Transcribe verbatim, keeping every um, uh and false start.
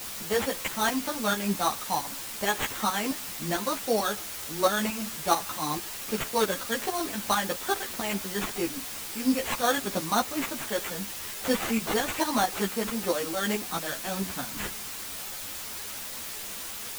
Visit time for learning dot com. That's time, number four, learning dot com to explore the curriculum and find the perfect plan for your student. You can get started with a monthly subscription to see just how much your kids enjoy learning on their own terms.